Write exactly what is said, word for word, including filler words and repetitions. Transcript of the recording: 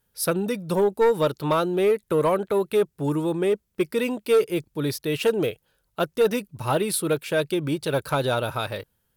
संदिग्धों को वर्तमान में टोरंटो के पूर्व में पिकरिंग के एक पुलिस स्टेशन में अत्यधिक भारी सुरक्षा के बीच रखा जा रहा है।